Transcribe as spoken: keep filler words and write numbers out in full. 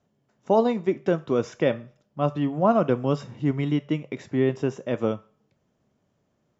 falling victim to a scam must be one of the most humiliating experiences ever